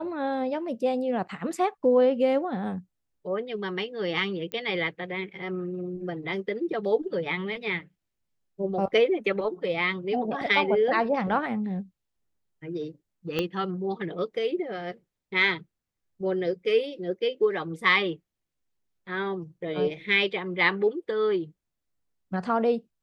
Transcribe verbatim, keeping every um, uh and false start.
ờ, giống y chang như là thảm sát cô ghê quá à. Ủa nhưng mà mấy người ăn vậy? Cái này là ta đang um, mình đang tính cho bốn người ăn đó nha. Mua một Ờ, ký là cho bốn người ăn. Nếu mà có hai đứa tao với thằng đó ăn hả? là gì? Vậy thôi mua nửa ký thôi ha. Mua nửa ký, nửa ký cua đồng xay. Không, rồi Rồi, hai trăm gram bún tươi. mà thôi đi,